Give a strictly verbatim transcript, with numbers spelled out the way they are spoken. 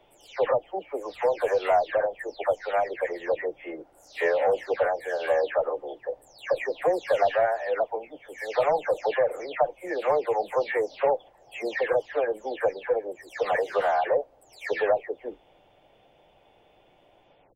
soprattutto sul fronte della garanzia occupazionale per i lavoratori eh, oggi operanti nel quadro Duce, perché questa è la, è la condizione sine qua non per poter ripartire noi con un progetto di integrazione del Duce all'interno del sistema regionale che deve anche più